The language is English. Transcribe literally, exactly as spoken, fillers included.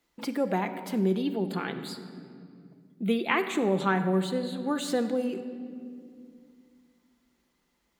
to go back to medieval times. The actual high horses were simply